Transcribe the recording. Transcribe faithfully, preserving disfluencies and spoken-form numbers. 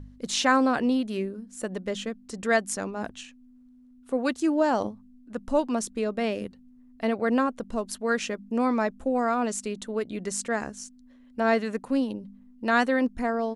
"It shall not need you," said the bishop, "to dread so much. For wit you well, the Pope must be obeyed, and it were not the Pope's worship, nor my poor honesty to wit you distressed, neither the Queen, neither in peril,